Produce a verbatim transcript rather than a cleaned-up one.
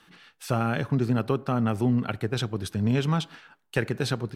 θα έχουν τη δυνατότητα να δουν αρκετές από τις ταινίες μας και αρκετές από